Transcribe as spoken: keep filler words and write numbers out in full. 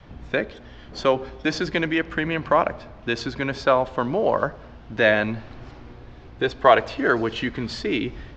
thick. So this is going to be a premium product. This is going to sell for more than this product here, which you can see